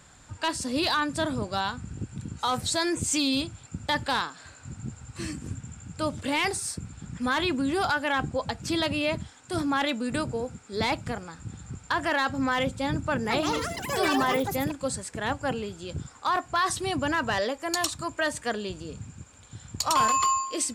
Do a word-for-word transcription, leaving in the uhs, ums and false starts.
का सही आंसर होगा ऑप्शन सी टका। तो फ्रेंड्स, हमारी वीडियो अगर आपको अच्छी लगी है तो हमारे वीडियो को लाइक करना। अगर आप हमारे चैनल पर नए हैं तो हमारे चैनल को सब्सक्राइब कर लीजिए और पास में बना बेल आइकन है उसको प्रेस कर लीजिए। और इस